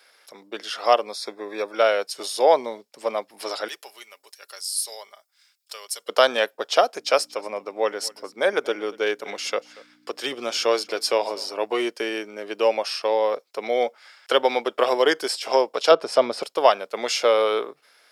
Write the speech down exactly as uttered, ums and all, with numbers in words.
там більш гарно собі уявляє цю зону, вона взагалі повинна бути якась зона. То це питання, як почати, часто воно доволі складне для людей, тому що потрібно щось для цього зробити, невідомо що. Тому треба, мабуть, проговорити, з чого почати саме сортування, тому що